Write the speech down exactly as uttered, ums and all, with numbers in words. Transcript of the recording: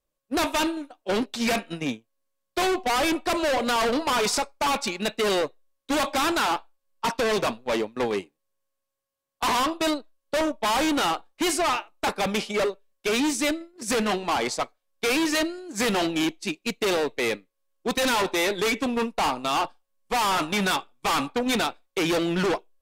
na van ong kiat ni to pain kamo na ong mai sakta chi na tel tua kana atol dam wayom loi ahang bel to pain na hisa takami hial keizen zenong mai sak keizen zenong i chi itel pen utenaute leitung nun tang na van nina van tungina eyong lua